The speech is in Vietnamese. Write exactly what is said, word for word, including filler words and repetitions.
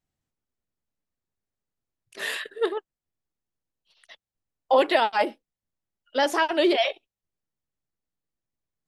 Ủa trời, là sao nữa vậy?